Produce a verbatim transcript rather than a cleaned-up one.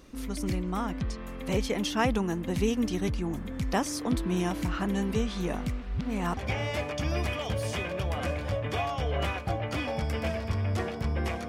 Beeinflussen den Markt? Welche Entscheidungen bewegen die Region? Das und mehr verhandeln wir hier. Ja.